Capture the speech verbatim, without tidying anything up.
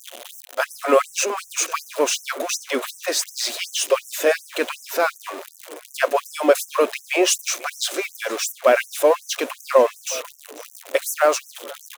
Αναγνωρίζουμε τους παγιδοστιακούς διοκτήτες της γης, τον Λιθέα και τον Λιθάριο, και αποδίδουμε φοροτιμή στους πρεσβύτερους του παρελθόντος και του χρόνους. Εκφράζουμε